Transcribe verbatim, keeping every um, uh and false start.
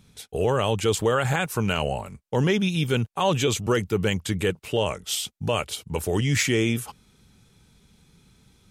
Or I'll just wear a hat from now on. Or maybe even I'll just break the bank to get plugs. But before you shave,